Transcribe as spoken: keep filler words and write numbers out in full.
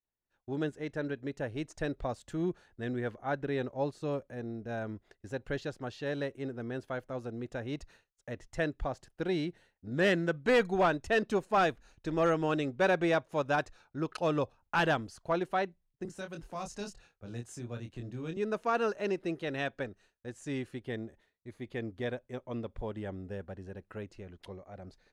Women's eight hundred meter hits ten past two. Then we have Adrian also, and um, he said Precious Mashele in the men's five thousand meter heat at ten past three. Then the big one, ten to five tomorrow morning. Better be up for that. Luxolo Adams qualified, I think seventh fastest, but let's see what he can do. And in the final, anything can happen. Let's see if he can if he can get on the podium there. But he's at a great year, Luxolo Adams.